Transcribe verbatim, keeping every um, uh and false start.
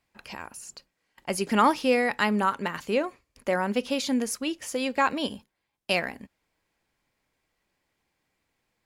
podcast. As you can all hear, I'm not Matthew. They're on vacation this week, so you've got me, Erin.